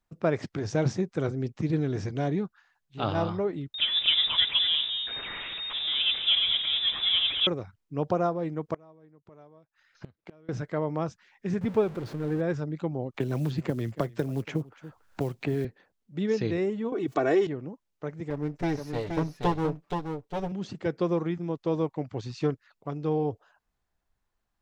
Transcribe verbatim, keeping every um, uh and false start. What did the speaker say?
para expresarse, transmitir en el escenario, llenarlo Ajá. y no paraba y no paraba y no paraba, cada vez sacaba más. Ese tipo de personalidades a mí como que en la música me impactan mucho porque viven sí. de ello y para ello, ¿no? Prácticamente sí, son sí. todo, todo, todo música, todo ritmo, todo composición. Cuando